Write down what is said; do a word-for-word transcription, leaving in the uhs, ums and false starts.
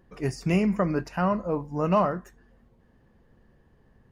Its name from the town of Lanark.